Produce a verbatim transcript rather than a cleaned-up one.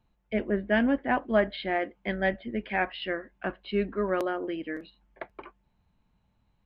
It was done without bloodshed and led to the capture of two guerrilla leaders.